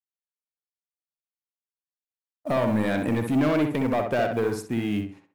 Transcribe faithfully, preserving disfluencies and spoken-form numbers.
Oh man, and if you know anything about that, there's the